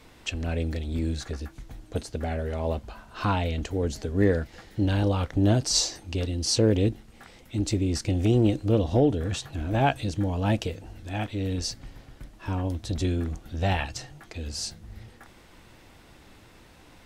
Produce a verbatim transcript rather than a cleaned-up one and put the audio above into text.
which I'm not even going to use because it puts the battery all up high and towards the rear. Nylock nuts get inserted into these convenient little holders. Now that is more like it. That is how to do that, because